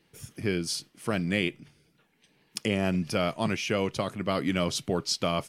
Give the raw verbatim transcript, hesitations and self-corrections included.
his friend Nate, and uh, on a show talking about, you know, sports stuff,